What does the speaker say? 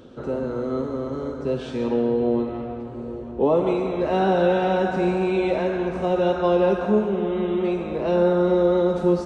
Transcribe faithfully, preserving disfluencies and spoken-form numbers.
تنتشرون ومن آياته أن خلق لكم من أنفسكم